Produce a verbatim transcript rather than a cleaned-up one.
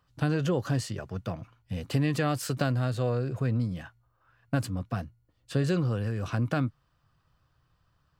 他的肉开始咬不动，哎，天天叫他吃蛋，他说会腻啊，那怎么办？所以任何有含蛋